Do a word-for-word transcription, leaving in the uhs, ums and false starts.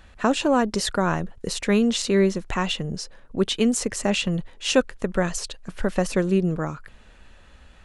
How shall I describe the strange series of passions which in succession shook the breast of Professor Liedenbrock?